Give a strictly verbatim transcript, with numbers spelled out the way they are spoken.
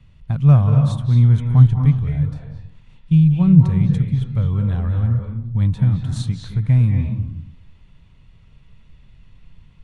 At last, when he was quite a big lad, he one day took his bow and arrow and went out to seek for game.